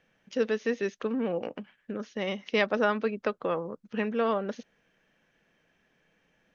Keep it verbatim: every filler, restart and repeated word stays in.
Muchas veces es como, no sé, sí ha pasado un poquito con, por ejemplo, no sé,